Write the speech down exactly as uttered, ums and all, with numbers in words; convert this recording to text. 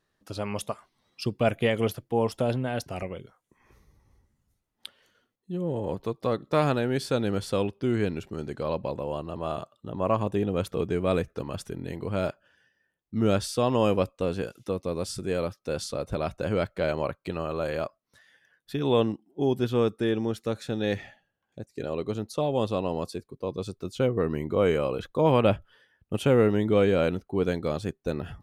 Mutta semmoista superkiekollista puolustajaa sinne edes tarvitse. Joo, tota, tämähän ei missään nimessä ollut tyhjennysmyynti Kalpalta, vaan nämä, nämä rahat investoitiin välittömästi, niin kuin he myös sanoivat taisi, tota, tässä tiedotteessa, että he lähtee hyökkääjämarkkinoille, ja silloin uutisoitiin muistaakseni, hetkinen, oliko se nyt Savon Sanomat sitten, kun totesi, että Trevor Mingoja olisi kohde. No Trevor Mingoja ei nyt kuitenkaan sitten